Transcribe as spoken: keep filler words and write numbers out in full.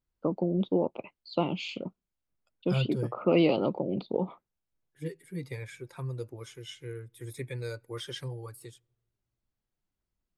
个工作呗，算是，就啊，是一个对，科研的工作。瑞瑞典是他们的博士是就是这边的博士生物我记着。